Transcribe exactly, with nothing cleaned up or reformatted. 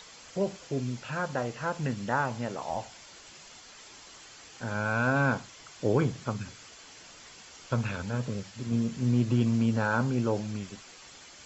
ควบคุมธาตุใดธาตุหนึ่งได้เนี่ยเหรออ่าโอ้ยคำถามคำถามน่าจะมีมีดินมีน้ำมีลมมี